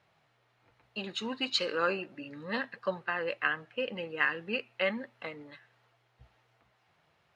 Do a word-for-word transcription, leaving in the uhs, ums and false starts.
Il giudice Roy Bean compare anche negli albi N n.